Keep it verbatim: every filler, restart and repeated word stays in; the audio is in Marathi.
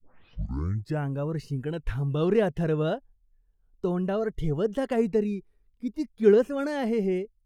सुरणच्या अंगावर शिंकणं थांबव रे अथर्व. तोंडावर ठेवत जा काहीतरी. किती किळसवाणं आहे हे.